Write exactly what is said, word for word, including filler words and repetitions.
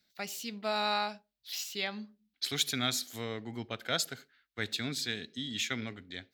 Спасибо всем. Слушайте нас в Google подкастах, в iTunes и еще много где.